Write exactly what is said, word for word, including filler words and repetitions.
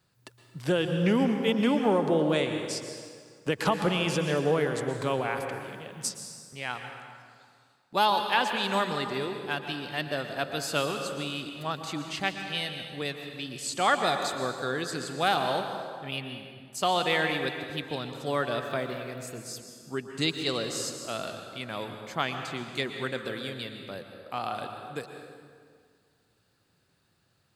the num- innumerable ways the companies and their lawyers will go after unions. Yeah. Well, as we normally do at the end of episodes, we want to check in with the Starbucks workers as well. I mean, solidarity with the people in Florida fighting against this ridiculous, uh, you know, trying to get rid of their union, but uh, the